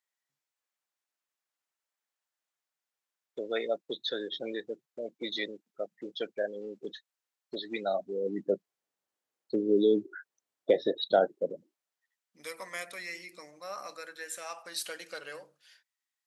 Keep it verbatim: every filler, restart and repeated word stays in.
तो भाई आप कुछ सजेशन दे सकते हैं कि जिनका फ्यूचर प्लानिंग में कुछ कुछ भी ना हो अभी तक, तो वो लोग कैसे स्टार्ट करें? देखो मैं तो यही कहूंगा, अगर जैसा आप स्टडी कर रहे हो